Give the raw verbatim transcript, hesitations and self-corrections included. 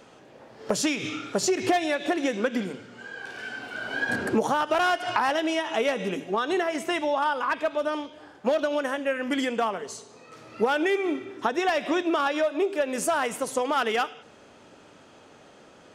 بشير بشير كان كليد مدلين مخابرات عالمية أيادلي وانين هيستيبوها العكب بدن more than one hundred million dollars وانين هدي لا يكود ما هيو نينك النساء هيست الصومالية